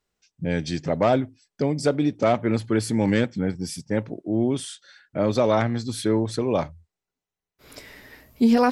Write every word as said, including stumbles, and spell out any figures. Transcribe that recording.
né, de trabalho, então desabilitar, pelo menos por esse momento, né, nesse tempo, os, uh, os alarmes do seu celular. Em relação